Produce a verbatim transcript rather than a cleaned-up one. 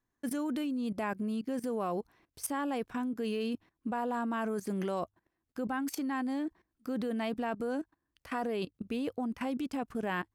गोजौ दैनि दागनि गोजौआव फिसा लाइफां गैयै बाला मारुजोंल'। गोबांसिनानो गोदोनायब्लाबो थारै बे अन्थाइ बिथाफोरा